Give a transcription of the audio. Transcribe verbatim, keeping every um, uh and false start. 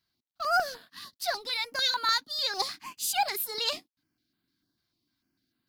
哦，整个人都要麻痹了。谢了，司令。